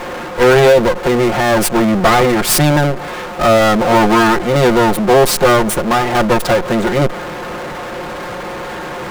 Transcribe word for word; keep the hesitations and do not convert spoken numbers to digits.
area that maybe has where you buy your semen, um, or where any of those bull studs that might have those type things, or any